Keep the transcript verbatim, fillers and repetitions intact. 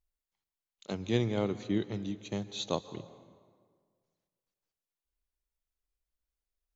I'm getting out of here and you can't stop me.